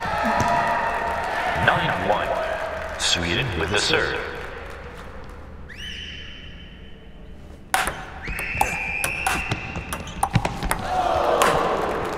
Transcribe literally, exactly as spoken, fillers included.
nine one. Sweden with the serve.